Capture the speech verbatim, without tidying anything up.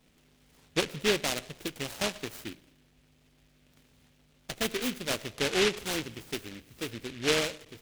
But to do about a particular health issue. I say to each of us, if there are all kinds of decisions, decisions at work,